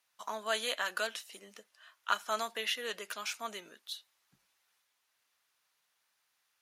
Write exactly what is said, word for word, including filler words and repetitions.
envoyé à Goldfield afin d'empêcher le déclenchement d'émeutes.